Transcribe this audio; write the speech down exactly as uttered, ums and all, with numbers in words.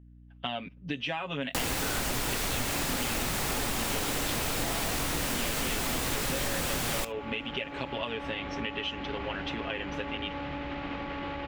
Um, the job of an anchor is to there and go maybe get a couple other things in addition to the one or two items that they need